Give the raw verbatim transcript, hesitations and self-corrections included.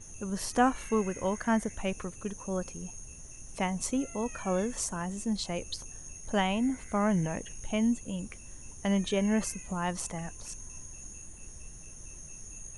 It was stuffed full with all kinds of paper of good quality. Fancy, all colours, sizes and shapes, plain, foreign note, pens, ink, and a generous supply of stamps.